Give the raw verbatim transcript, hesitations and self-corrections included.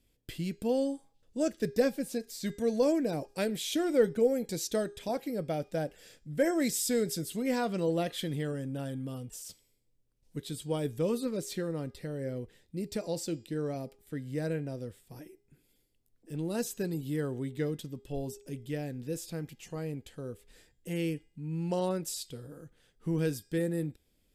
People? Look, the deficit's super low now. I'm sure they're going to start talking about that very soon since we have an election here in nine months. Which is why those of us here in Ontario need to also gear up for yet another fight. In less than a year, we go to the polls again, this time to try and turf a monster who has been in